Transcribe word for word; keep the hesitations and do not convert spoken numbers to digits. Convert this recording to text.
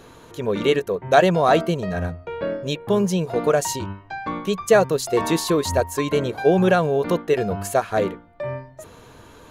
気も入れると誰も相手にならん。日本人誇らしい。ピッチャーとしてじゅっしょうしたついでにホームラン王を取ってるの草生える。